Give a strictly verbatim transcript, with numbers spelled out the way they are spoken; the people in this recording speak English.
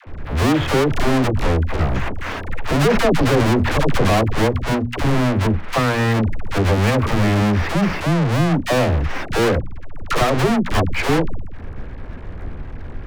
researching the podcast. In this episode, we talk about what we can define as an acronym C C U S, or Carbon Capture